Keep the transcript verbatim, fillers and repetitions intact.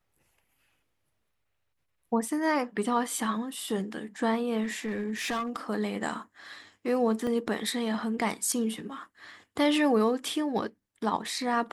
我现在比较想选的专业是商科类的，因为我自己本身也很感兴趣嘛。但是我又听我老师啊